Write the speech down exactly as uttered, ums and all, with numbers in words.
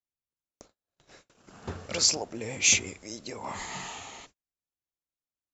расслабляющее видео.